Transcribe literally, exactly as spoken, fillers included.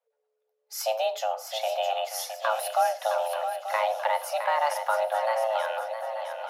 Sidiĝu, ŝi diris, aŭskultu min, kaj precipe respondu nenion.